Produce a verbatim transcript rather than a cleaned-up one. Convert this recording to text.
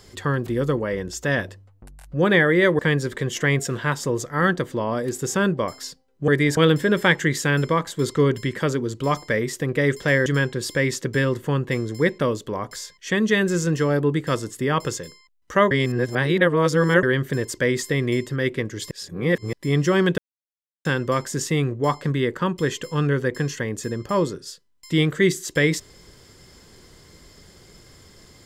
turned the other way instead. One area where kinds of constraints and hassles aren't a flaw is the sandbox. Where these, while Infinifactory's sandbox was good because it was block-based and gave players a amount of space to build fun things with those blocks, Shenzhen's is enjoyable because it's the opposite. Programming the infinite space they need to make interesting. The enjoyment of the sandbox is seeing what can be accomplished under the constraints it imposes. The increased space